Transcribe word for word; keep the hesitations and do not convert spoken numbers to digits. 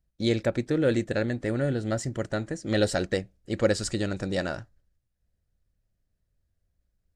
Y el capítulo, literalmente uno de los más importantes, me lo salté. Y por eso es que yo no entendía nada.